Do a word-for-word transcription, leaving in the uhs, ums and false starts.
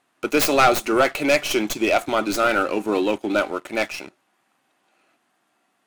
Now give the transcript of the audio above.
but this allows direct connection to the F M O D Designer over a local network connection.